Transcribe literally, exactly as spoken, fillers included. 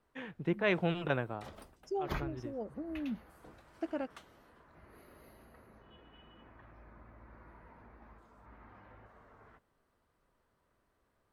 でかい本棚がある感じです。そうそうそう、うん。だから、